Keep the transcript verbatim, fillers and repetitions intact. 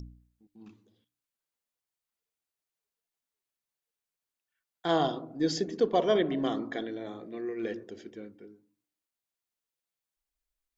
Ah, ne ho sentito parlare, mi manca, nella- non l'ho letto effettivamente.